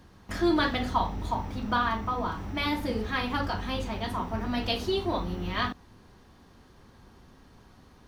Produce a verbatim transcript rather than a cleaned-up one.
คือมันเป็นของของที่บ้านป่ะวะแม่ซื้อให้เท่ากับให้ใช้กันสองคนทำไมแกขี้ห่วงอย่างเงี้ย